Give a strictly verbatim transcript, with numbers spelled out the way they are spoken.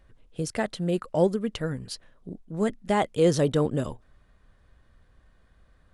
He's got to make all the returns. What that is, I don't know.